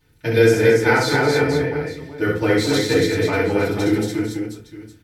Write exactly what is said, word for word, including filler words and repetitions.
And as they pass away, their place is taken by multitudes.